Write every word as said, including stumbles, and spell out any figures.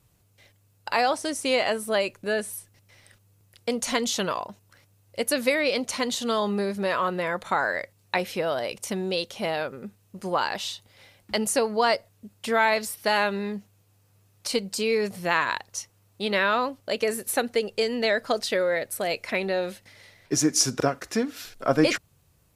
I also see it as like this intentional. It's a very intentional movement on their part, I feel like, to make him blush. And so what drives them to do that? You know? Like, is it something in their culture where it's like kind of... Is it seductive? Are they... It,